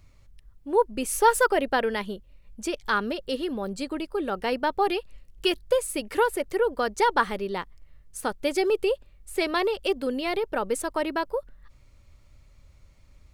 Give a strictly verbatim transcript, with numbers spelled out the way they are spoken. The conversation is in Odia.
ମୁଁ ବିଶ୍ୱାସ କରିପାରୁ ନାହିଁ ଯେ ଆମେ ଏହି ମଞ୍ଜିଗୁଡ଼ିକୁ ଲଗାଇବା ପରେ କେତେ ଶୀଘ୍ର ସେଥିରୁ ଗଜା ବାହାରିଲା। ସତେ ଯେମିତି ସେମାନେ ଏ ଦୁନିଆରେ ପ୍ରବେଶ କରିବାକୁ